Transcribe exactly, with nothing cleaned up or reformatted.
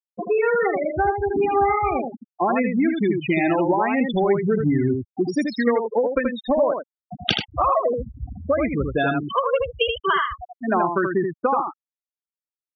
On his YouTube channel, Ryan Toys reviews the six-year-old opens toys, oh, plays with them, and offers his thoughts.